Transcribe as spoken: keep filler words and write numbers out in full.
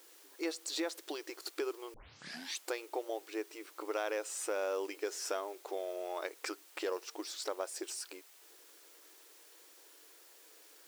Este gesto político de Pedro Nuno tem como objetivo quebrar essa ligação com aquilo que era o discurso que estava a ser seguido.